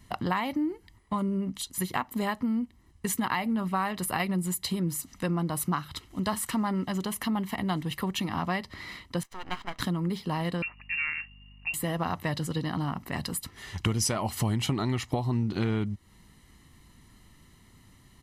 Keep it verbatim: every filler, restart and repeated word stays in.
Leiden und sich abwerten ist eine eigene Wahl des eigenen Systems, wenn man das macht. Und das kann man, also das kann man verändern durch Coachingarbeit, dass du nach einer Trennung nicht leidest, dich selber abwertest oder den anderen abwertest. Du hattest ja auch vorhin schon angesprochen, äh